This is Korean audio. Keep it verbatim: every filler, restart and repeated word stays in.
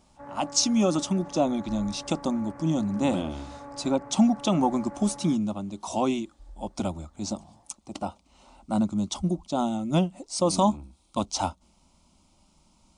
아침이어서 청국장을 그냥 시켰던 것 뿐이었는데 네. 제가 청국장 먹은 그 포스팅이 있나 봤는데 거의 없더라고요. 그래서 됐다. 나는 그러면 청국장을 써서 음. 넣자.